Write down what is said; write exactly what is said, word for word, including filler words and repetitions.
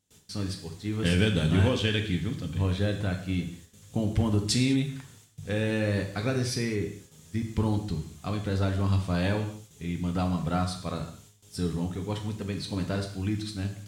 esportivas. É verdade, né? E o Rogério aqui, viu, também. O Rogério está aqui compondo o time. É, agradecer de pronto ao empresário João Rafael e mandar um abraço para o seu João, que eu gosto muito também dos comentários políticos, né?